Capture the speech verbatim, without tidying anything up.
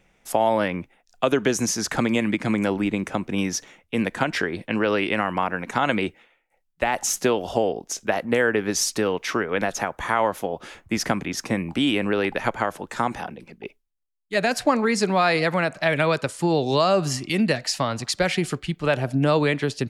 falling, other businesses coming in and becoming the leading companies in the country and really in our modern economy, that still holds. That narrative is still true. And that's how powerful these companies can be and really how powerful compounding can be. Yeah, that's one reason why everyone at the, I know at The Fool loves index funds, especially for people that have no interest in